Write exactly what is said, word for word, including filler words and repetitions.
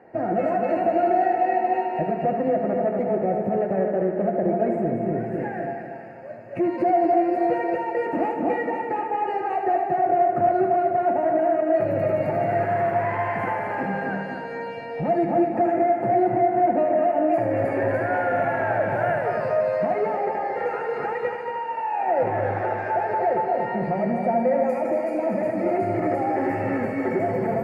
अगर पत्नी अपने पति को गाथा लगाए तारे कहा तारे कैसे कि जल्दी से गाड़ी भागे ना मारे राजा तेरा खलवा बहाना में हर की करे खलवा बहाना में हैया हमारी साले आ गए ना है